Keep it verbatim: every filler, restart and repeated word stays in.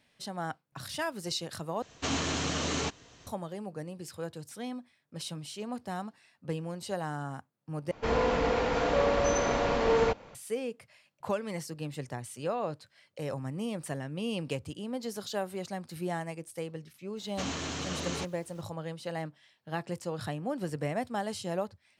שמה עכשיו זה שחברות חומרים מוגנים בזכויות יוצרים, משמשים אותם באימון של המודל סיק, כל מיני סוגים של תעשיות, אומנים, צלמים, Getty Images עכשיו יש להם תביעה נגד Stable Diffusion, שמשתמשים בעצם בחומרים שלהם רק לצורך האימון, וזה באמת מעלה שאלות